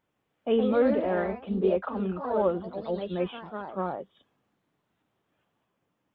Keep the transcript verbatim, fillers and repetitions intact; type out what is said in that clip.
A mode error can be a common cause of automation surprise.